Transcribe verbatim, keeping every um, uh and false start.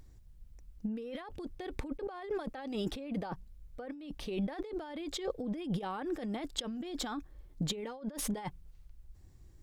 मेरा पुत्तर फुटबाल मता नेईं खेढदा, पर में खेढा दे बारे च उ'दे ज्ञान कन्नै चंभे च आं जेह्ड़ा ओह् दसदा ऐ।